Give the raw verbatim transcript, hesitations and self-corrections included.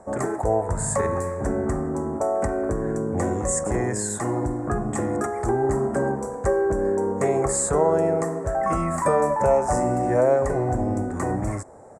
com você. Me esqueço de tudo em sonho e fantasia. Um